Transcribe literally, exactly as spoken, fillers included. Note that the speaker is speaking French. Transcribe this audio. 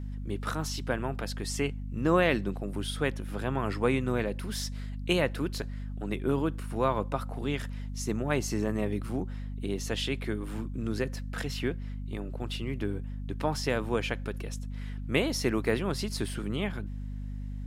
mais principalement parce que c'est Noël. Donc on vous souhaite vraiment un joyeux Noël à tous et à toutes. On est heureux de pouvoir parcourir ces mois et ces années avec vous, et sachez que vous nous êtes précieux et on continue de, de penser à vous à chaque podcast. Mais c'est l'occasion aussi de se souvenir